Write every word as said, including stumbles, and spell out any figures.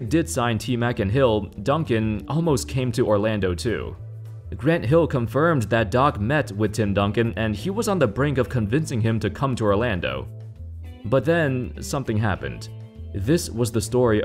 did sign T-Mac and Hill, Duncan almost came to Orlando too. Grant Hill confirmed that Doc met with Tim Duncan and he was on the brink of convincing him to come to Orlando. But then, something happened. This was the story